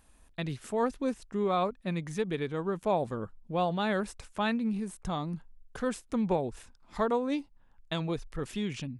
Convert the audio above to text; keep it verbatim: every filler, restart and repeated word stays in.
And he forthwith drew out and exhibited a revolver, while Mirth, finding his tongue, cursed them both, heartily and with profusion.